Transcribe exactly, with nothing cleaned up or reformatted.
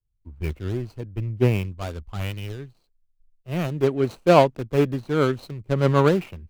Victories had been gained by the pioneers, and it was felt that they deserved some commemoration.